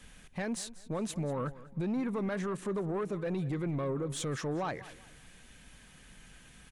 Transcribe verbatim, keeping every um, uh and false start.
Hence, once more, the need of a measure for the worth of any given mode of social life.